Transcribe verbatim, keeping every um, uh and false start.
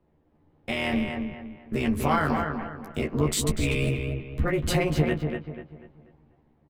And the environment, it looks to be pretty tainted.